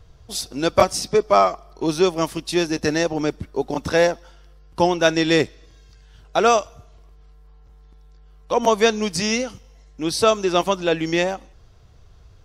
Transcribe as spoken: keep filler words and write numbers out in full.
Ne participez pas aux œuvres infructueuses des ténèbres, mais au contraire, condamnez-les. Alors, comme on vient de nous dire, nous sommes des enfants de la lumière.